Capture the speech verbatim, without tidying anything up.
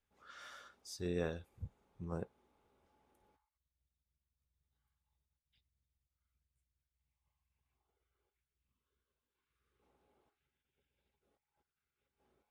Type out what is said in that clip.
C'est euh, ouais.